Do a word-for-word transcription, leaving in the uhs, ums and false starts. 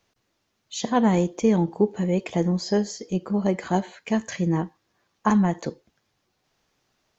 Charles a été en couple avec la danseuse et chorégraphe Katrina Amato.